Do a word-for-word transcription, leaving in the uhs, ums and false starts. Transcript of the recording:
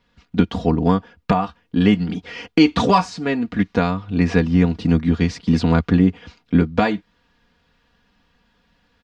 de trop loin par l'ennemi. Et trois semaines plus tard, les Alliés ont inauguré ce qu'ils ont appelé le bypass